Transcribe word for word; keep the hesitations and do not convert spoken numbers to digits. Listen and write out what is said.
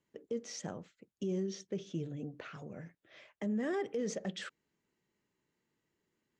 itself is the healing power. And that is a tr-